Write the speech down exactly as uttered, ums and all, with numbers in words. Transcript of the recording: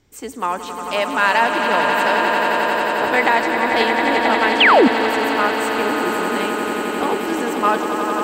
Esse esmalte é maravilhoso. Na verdade, não tenho que reclamar de nenhum dos esmaltes que eu uso, né? Todos os esmaltes